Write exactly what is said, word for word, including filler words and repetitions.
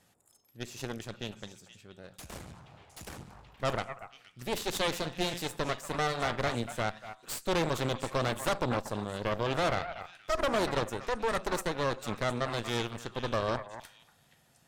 dwieście siedemdziesiąt pięć będzie, coś mi się wydaje. Dobra, dwieście sześćdziesiąt pięć jest to maksymalna granica, z której możemy pokonać za pomocą rewolwera. Dobra, moi drodzy, to było na tyle z tego odcinka. Mam nadzieję, że wam się podobało.